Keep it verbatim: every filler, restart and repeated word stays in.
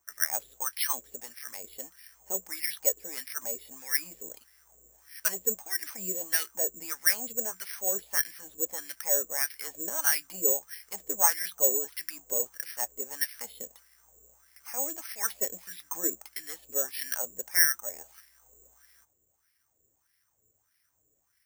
paragraphs or chunks of information help readers get through information more easily. But it's important for you to note that the arrangement of the four sentences within the paragraph is not ideal if the writer's goal is to be both effective and efficient. How are the four sentences grouped in this version of the paragraph?